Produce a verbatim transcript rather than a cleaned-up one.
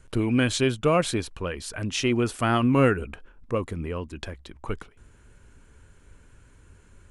To Missus Darcy's place, and she was found murdered," broke in the old detective quickly.